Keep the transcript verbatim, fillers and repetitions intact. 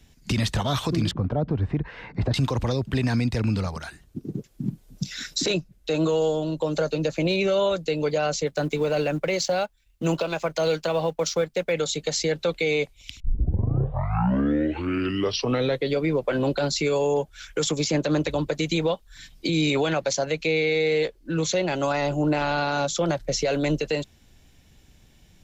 ¿Tienes trabajo, tienes contrato? Es decir, ¿estás incorporado plenamente al mundo laboral? Sí, tengo un contrato indefinido, tengo ya cierta antigüedad en la empresa, nunca me ha faltado el trabajo por suerte, pero sí que es cierto que la zona en la que yo vivo pues nunca han sido lo suficientemente competitivos y bueno, a pesar de que Lucena no es una zona especialmente tensa,